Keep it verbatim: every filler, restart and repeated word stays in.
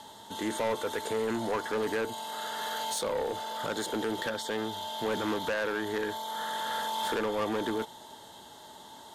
default that they came worked really good. So I just been doing testing, waiting on my battery here. Figuring out what I'm gonna do with